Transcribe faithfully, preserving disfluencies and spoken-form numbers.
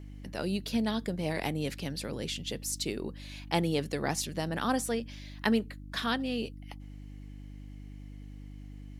though. You cannot compare any of Kim's relationships to any of the rest of them. And honestly, I mean, Kanye